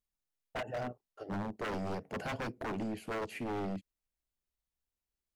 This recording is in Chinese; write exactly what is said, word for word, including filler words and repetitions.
大家可能对也不太会鼓励说去